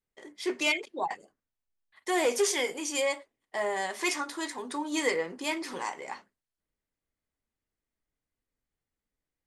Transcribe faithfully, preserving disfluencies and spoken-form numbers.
是编出来的。对，就是那些呃非常推崇中医的人编出来的呀。